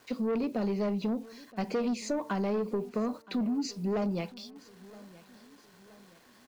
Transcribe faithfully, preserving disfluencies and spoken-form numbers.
survolé par les avions atterrissant à l'aéroport Toulouse-Blagnac.